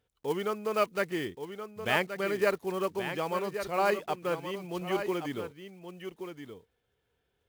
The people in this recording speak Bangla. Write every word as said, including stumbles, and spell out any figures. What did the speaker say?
অভিনন্দন আপনাকে। ব্যাংক ম্যানেজার কোনো রকম জামানত ছাড়াই আপনার ঋণ মঞ্জুর করে দিল। ঋণ মঞ্জুর করে দিল।